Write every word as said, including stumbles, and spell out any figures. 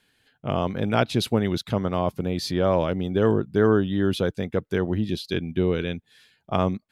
Um, and not just when he was coming off an A C L. I mean, there were there were years, I think, up there where he just didn't do it. And um,